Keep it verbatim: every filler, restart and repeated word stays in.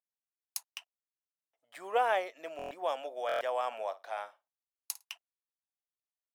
July nĩ mweri wa mũgwanja wa mwaka.